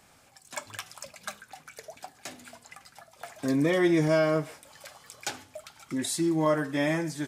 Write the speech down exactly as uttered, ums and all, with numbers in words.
And there you have your seawater gans.